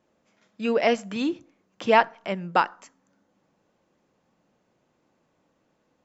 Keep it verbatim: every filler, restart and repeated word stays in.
U S D Kyat and Baht